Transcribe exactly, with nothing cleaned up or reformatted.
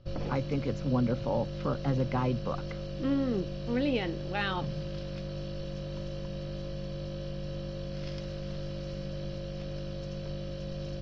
I think it's wonderful for as a guidebook. Mm, brilliant. Wow.